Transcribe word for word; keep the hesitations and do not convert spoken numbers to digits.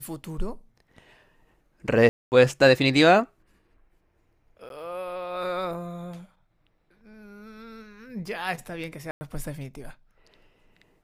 futuro? Respuesta definitiva. Uh, ya está bien que sea respuesta definitiva.